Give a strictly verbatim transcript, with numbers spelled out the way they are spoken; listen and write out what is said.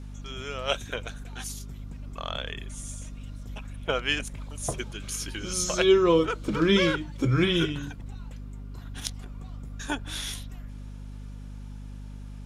Nice. Have you considered suicide? Zero, three, three.